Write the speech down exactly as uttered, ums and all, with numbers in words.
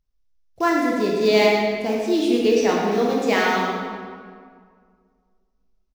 罐子姐姐再继续给小朋友们讲。